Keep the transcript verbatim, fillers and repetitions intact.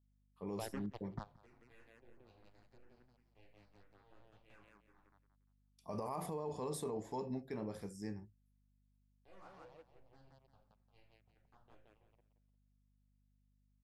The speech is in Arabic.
خلاص وبعدين تمام. اضعفها بقى وخلاص، ولو فاض ممكن ابقى اخزنها.